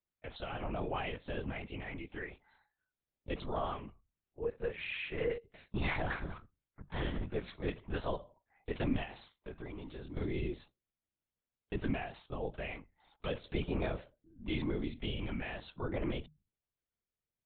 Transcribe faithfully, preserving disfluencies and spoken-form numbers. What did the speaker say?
So I don't know why it says nineteen ninety-three. It's wrong. What the shit? Yeah. It's, it's, this whole, it's a mess. The Three Ninjas movies. It's a mess, the whole thing. But speaking of these movies being a mess, we're going to make